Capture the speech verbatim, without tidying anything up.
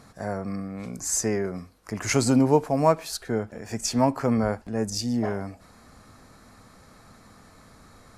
Euh, c'est quelque chose de nouveau pour moi puisque, effectivement, comme l'a dit euh,